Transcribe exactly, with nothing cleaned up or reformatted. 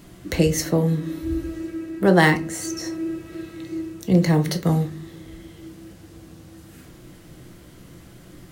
peaceful, relaxed, and comfortable.